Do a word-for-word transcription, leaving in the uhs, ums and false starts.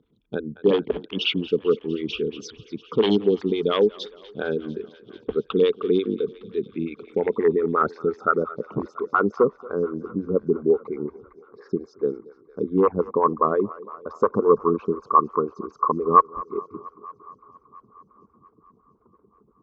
and dealt with issues of reparations. The claim was laid out, and it was a clear claim that, that the former colonial masters had a, a case to answer, and we have been working since then. A year has gone by. A second reparations conference is coming up.